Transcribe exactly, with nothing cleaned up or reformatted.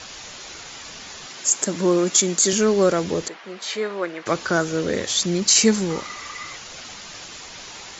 С тобой очень тяжело работать, ничего не показываешь, ничего.